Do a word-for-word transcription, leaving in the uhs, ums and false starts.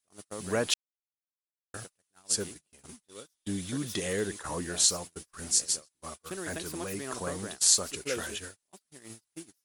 Wretched said the king, do you dare to call yourself the princess's lover and to lay claim to such a treasure?